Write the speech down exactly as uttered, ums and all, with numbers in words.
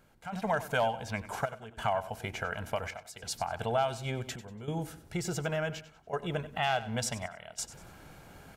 Content-aware fill is an incredibly powerful feature in Photoshop C S five. It allows you to remove pieces of an image or even add missing areas.